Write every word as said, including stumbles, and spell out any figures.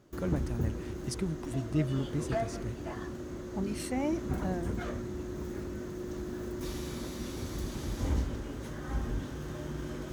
L'école maternelle, est-ce que vous pouvez développer cet aspect? En effet, euh,